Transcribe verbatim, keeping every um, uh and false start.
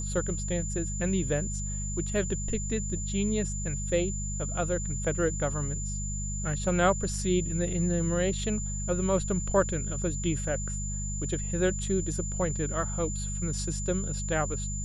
circumstances, and events which have depicted the genius and fate of other Confederate governments. I shall now proceed in the enumeration of the most important of those defects which have hitherto disappointed our hopes from the system established